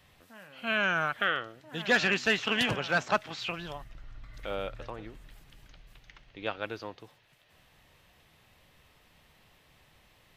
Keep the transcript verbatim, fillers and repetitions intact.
Les gars, j'ai réussi à y survivre, j'ai la strat pour survivre. Euh, attends, il est où? Les gars, regardez aux alentours.